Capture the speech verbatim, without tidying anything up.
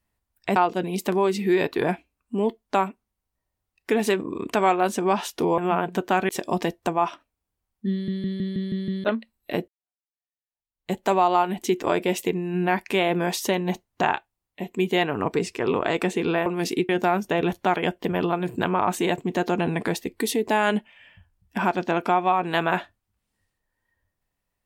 että niistä voisi hyötyä, mutta kyllä se tavallaan se vastuu on vaan, että tarvitse otettava. Mm. Että et tavallaan, että sit oikeasti näkee myös sen, että et miten on opiskellut, eikä silleen on myös jotain teille tarjottimella nyt nämä asiat, mitä todennäköisesti kysytään, ja harjoitelkaa vaan nämä.